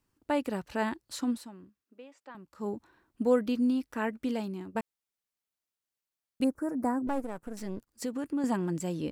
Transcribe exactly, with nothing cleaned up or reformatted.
बायग्राफ्रा सम सम बे स्टाम्पखौ बर'दिननि card बिलाइनो बाहायो। Before डाक बायग्राफोरजों जोबोद मोजां मोनजायो।